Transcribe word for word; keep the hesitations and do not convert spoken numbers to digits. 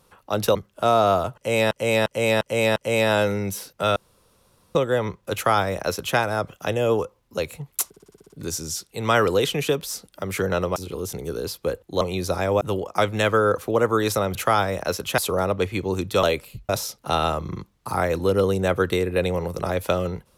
until uh and and and and and uh Telegram a try as a chat app. I know, like, this is in my relationships. I'm sure none of us are listening to this, but don't use iOS. The, I've never, for whatever reason, I'm try as a chat surrounded by people who don't like us. Um, I literally never dated anyone with an iPhone.